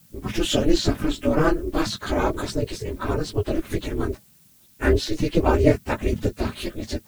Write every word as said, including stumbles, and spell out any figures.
بہٕ چھُس سٲنِس سفرس دوران بس خراب گژھنہٕ کِس امکانس متعلق فکر منٛد. امہِ سۭتۍ ہیٚکہِ واریاہ تکلیف تہٕ تاخیر گٔژھِتھ.